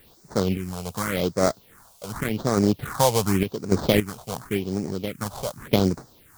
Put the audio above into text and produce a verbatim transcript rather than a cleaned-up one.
seventeen mile of radio, but at the same time you probably look at them as favourites not feeding, wouldn't you? That, that's sort of standard.